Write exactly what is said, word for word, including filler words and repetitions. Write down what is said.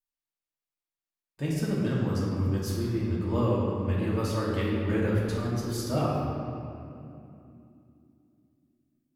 Thanks to the minimalism movement sweeping the globe, many of us are getting rid of tons of stuff.